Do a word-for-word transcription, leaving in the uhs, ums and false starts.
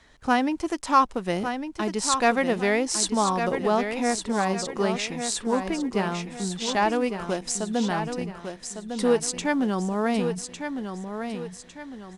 Climbing to the top of it, I discovered a very small but well-characterized glacier swooping down from the shadowy cliffs of the mountain to its terminal moraine.